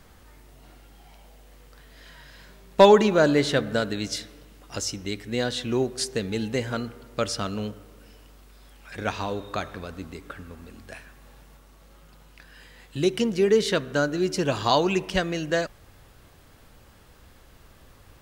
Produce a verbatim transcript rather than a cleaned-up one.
पौड़ी वाले शब्दों के विच असी देखते हैं श्लोक तो मिलते हैं पर सानू रहाव घट वध देखने को मिलता है। लेकिन जिहड़े शब्दों के विच रहाव लिखिया मिलता है